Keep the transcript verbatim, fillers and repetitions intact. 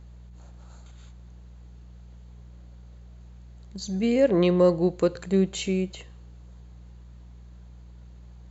сбер не могу подключить